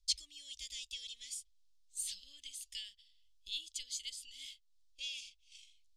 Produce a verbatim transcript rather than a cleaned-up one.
仕込みをいただいております。そうですか。いい調子ですね。ええ。